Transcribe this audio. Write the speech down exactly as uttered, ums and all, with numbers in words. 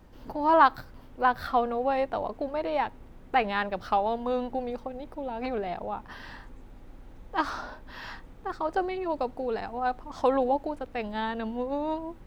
กูก็รักรักเขานะเว้ยแต่ว่ากูไม่ได้อยากแต่งงานกับเขาอ่ะมึงกูมีคนที่กูรักอยู่แล้วอ่ะแต่แต่เขาจะไม่อยู่กับกูแล้วอ่ะเพราะเขารู้ว่ากูจะแต่งงานนะมึง